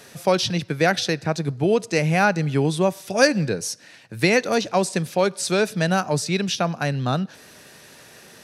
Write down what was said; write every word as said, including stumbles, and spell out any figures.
vollständig bewerkstelligt hatte, gebot der Herr dem Josua Folgendes: Wählt euch aus dem Volk zwölf Männer, aus jedem Stamm einen Mann,